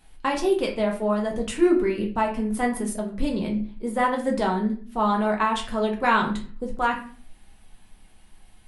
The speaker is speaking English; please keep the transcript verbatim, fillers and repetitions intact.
I take it, therefore, that the true breed, by consensus of opinion, is that of the dun, fawn, or ash-colored ground, with black